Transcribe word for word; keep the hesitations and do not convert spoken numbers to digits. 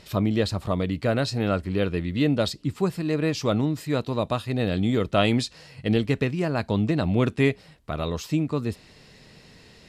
familias afroamericanas en el alquiler de viviendas, y fue célebre su anuncio a toda página en el New York Times, en el que pedía la condena a muerte para los cinco de